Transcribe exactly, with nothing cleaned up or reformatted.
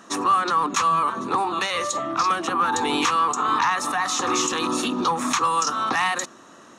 Exploring on Dora, new bitch, I'ma drip out in the Euro. Eyes fast, shorty straight, heat, no Florida. Bad